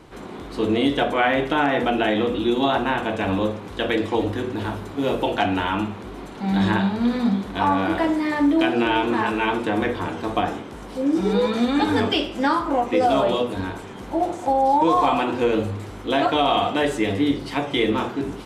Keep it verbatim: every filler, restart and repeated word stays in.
ส่วนนี้จะไว้ใต้บันไดรถหรือว่าหน้ากระจังรถจะเป็นโครงทึบนะครับเพื่อป้องกันน้ำนะฮะกันน้ำด้วยกันน้ำน้ำจะไม่ผ่านเข้าไปก็คือติดนอกรถเลยติดนอกรถนะฮะเพื่อความบันเทิงและก็ได้เสียงที่ชัดเจนมากขึ้น